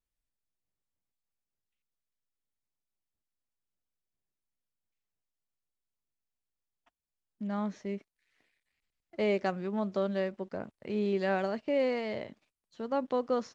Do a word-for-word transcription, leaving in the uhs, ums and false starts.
No, sí. Eh, cambió un montón la época. Y la verdad es que yo tampoco